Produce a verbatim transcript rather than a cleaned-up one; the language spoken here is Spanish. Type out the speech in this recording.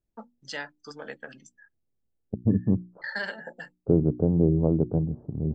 Ya, tus maletas listas. Pues depende, igual depende si me